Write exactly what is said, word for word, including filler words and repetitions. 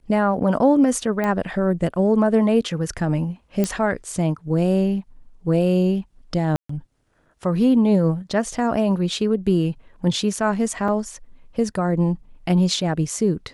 Now, when old Mister Rabbit heard that Old Mother Nature was coming, his heart sank way, way down, for he knew just how angry she would be when she saw his house, his garden, and his shabby suit.